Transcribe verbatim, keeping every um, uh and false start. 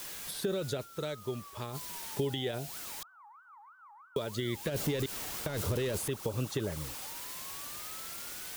ସେର ଯାତ୍ରା ଗୁମ୍ଫା କୋଡ଼ିଆ ଆଜି ଇଟା ତିଆରି ଘରେ ଆସି ପହଞ୍ଚିଲାଣି।